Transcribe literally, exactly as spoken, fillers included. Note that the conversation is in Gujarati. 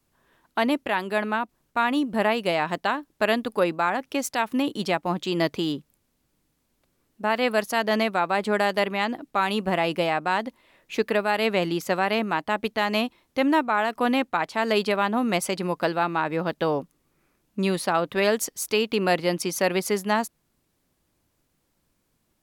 અને પ્રાંગણમાં પાણી ભરાઈ ગયા હતા, પરંતુ કોઈ બાળક કે સ્ટાફને ઈજા પહોંચી નથી. ભારે વરસાદ અને વાવાઝોડા દરમિયાન પાણી ભરાઈ ગયા બાદ શુક્રવારે વહેલી સવારે માતા પિતાને તેમના બાળકોને પાછા લઈ જવાનો મેસેજ મોકલવામાં આવ્યો હતો. New south Wales state emergency સર્વિસીસના